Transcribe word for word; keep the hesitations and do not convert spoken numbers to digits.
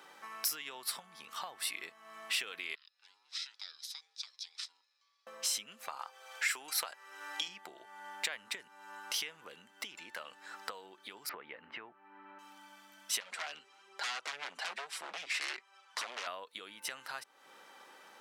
自幼聪颖好学，涉猎时代三教经书，刑法、书算、医卜、战阵、天文、地理等都有所研究。相传他担任台州府吏时，同僚有意将他